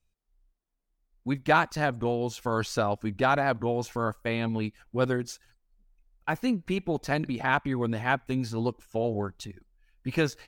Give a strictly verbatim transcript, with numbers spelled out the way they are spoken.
We've got to have goals for ourselves. We've got to have goals for our family, whether it's, I think people tend to be happier when they have things to look forward to, because